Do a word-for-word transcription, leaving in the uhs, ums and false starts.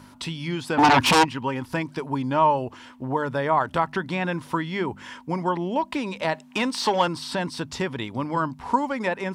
to use them interchangeably and think that we know where they are. Doctor Gannon, for you, when we're looking at insulin sensitivity, when we're improving that insulin